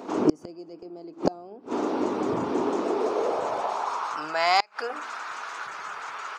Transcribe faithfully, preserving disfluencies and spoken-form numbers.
जैसे कि देखिए मैं लिखता हूँ मैक